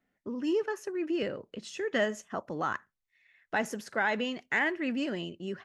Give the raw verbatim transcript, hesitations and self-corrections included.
leave us a review. It sure does help a lot. By subscribing and reviewing, you